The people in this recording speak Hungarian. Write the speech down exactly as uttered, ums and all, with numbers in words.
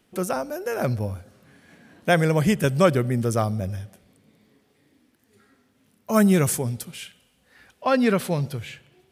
Az ámen, de nem baj. Remélem a hited nagyobb, mint az ámened. Annyira fontos. Annyira fontos.